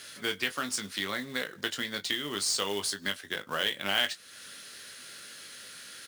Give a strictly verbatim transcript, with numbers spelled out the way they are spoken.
the difference in feeling there between the two was so significant, right? And I actually